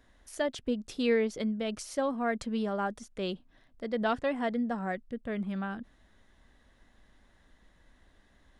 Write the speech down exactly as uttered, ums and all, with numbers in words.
such big tears and begged so hard to be allowed to stay that the doctor hadn't the heart to turn him out.